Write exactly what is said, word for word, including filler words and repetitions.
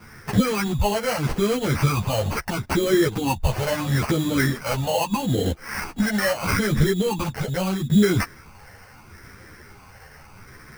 Все, не полагаю, что и вы, Сенсал, как человеку по сравнению со мной молодому, имя Хэнфри Бондард говорит мне...